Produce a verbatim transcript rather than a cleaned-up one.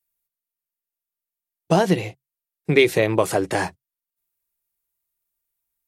Padre, dice en voz alta.